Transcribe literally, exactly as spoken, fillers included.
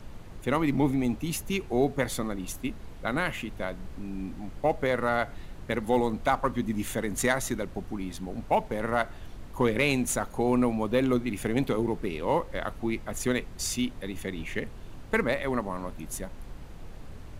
fenomeni movimentisti o personalisti, la nascita mh, un po' per, per volontà proprio di differenziarsi dal populismo, un po' per coerenza con un modello di riferimento europeo eh, a cui Azione si riferisce, per me è una buona notizia.